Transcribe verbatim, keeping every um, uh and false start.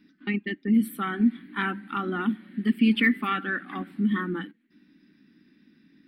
pointed to his son, Abd Allah, the future father of Muhammad.